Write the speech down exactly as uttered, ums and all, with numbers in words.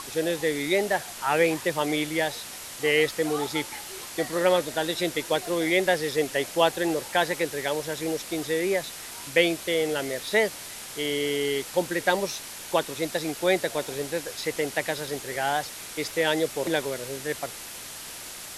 Soluciones de vivienda a veinte familias de este municipio. De un programa total de ochenta y cuatro viviendas, sesenta y cuatro en Norcasia que entregamos hace unos quince días, veinte en La Merced. Eh, completamos cuatrocientas cincuenta, cuatrocientas setenta casas entregadas este año por la gobernación del departamento.